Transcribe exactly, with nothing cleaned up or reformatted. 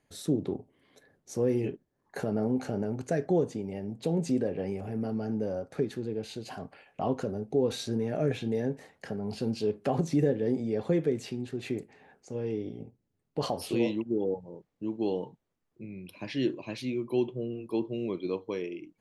速度，所以可能可能再过几年，中级的人也会慢慢的退出这个市场，然后可能过十年、二十年，可能甚至高级的人也会被清出去，所以不好说。所以如果如果嗯，还是还是一个沟通沟通，我觉得会